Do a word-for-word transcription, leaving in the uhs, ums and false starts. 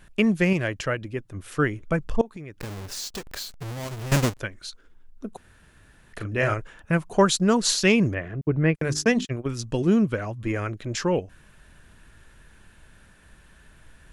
In vain I tried to get them free by poking at them with sticks and long-handled things. The come down, and of course no sane man would make an ascension with his balloon valve beyond control.